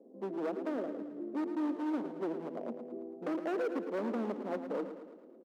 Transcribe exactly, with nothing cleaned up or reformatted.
The U S dollars, which is not reasonable. In order to bring down the prices,